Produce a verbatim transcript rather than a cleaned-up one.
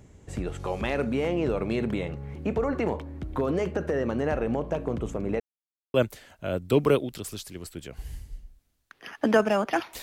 Decidos comer bien y dormir bien. Y por último, conéctate de manera remota con tus familiares. Доброе утро, слышите ли вы студию? Доброе утро.